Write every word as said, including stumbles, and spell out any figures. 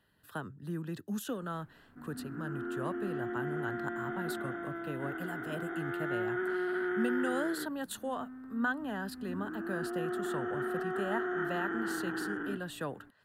frem leve lidt usundere, kunne jeg tænke mig et nyt job, eller bare nogle andre arbejdsopgaver, eller hvad det end kan være. Men noget, som jeg tror, mange af os glemmer at gøre status over, fordi det er hverken sexet eller sjovt,